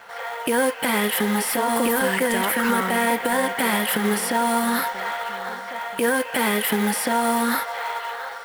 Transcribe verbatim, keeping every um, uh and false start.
You're bad for my soul. You're good for my bad, but bad for my soul. You're bad for my soul.